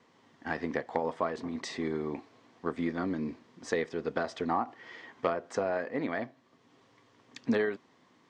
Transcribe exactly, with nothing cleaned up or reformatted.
I think that qualifies me to review them and say if they're the best or not. But uh, anyway, there's